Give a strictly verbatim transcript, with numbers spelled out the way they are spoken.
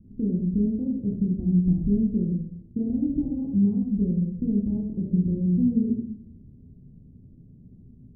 novecientos ochenta mil pacientes y ha realizado más de doscientas ochenta y ocho mil